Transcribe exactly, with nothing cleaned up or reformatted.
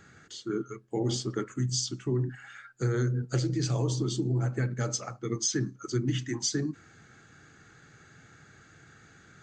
Posts oder Tweets zu tun. Also diese Hausdurchsuchung hat ja einen ganz anderen Sinn. Also nicht den Sinn,